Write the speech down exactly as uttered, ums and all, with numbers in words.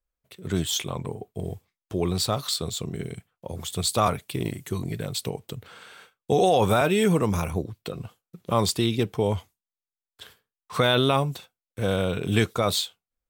Ryssland och, och Polen-Sachsen som ju August den starke är kung i den staten. Och avvärjer ju de här hoten. Han stiger på Själland, eh, lyckas